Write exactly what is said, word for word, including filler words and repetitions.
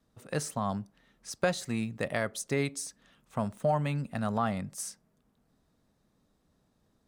of Islam, especially the Arab states, from forming an alliance.